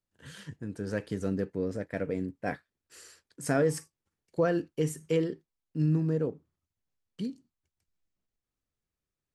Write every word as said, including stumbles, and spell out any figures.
Entonces aquí es donde puedo sacar ventaja. ¿Sabes cuál es el número pi?